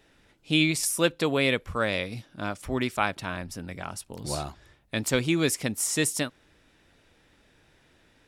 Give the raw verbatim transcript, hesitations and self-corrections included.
He slipped away to pray uh, forty-five times in the Gospels. Wow. And so he was consistent.